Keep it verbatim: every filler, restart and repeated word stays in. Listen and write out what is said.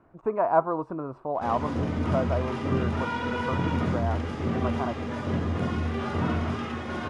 think I ever listened to this full album just because I was weird listening to the first two tracks and like kind of